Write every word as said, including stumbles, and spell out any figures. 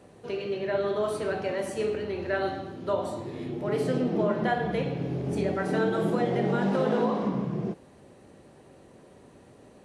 En el grado dos se va a quedar siempre en el grado dos. Por eso es importante, si la persona no fue al dermatólogo,